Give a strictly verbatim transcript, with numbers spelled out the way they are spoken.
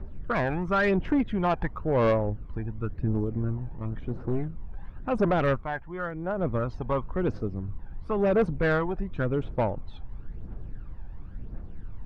Friends, I entreat you not to quarrel, pleaded the Tin Woodman anxiously. As a matter of fact, we are none of us above criticism, so let us bear with each other's faults.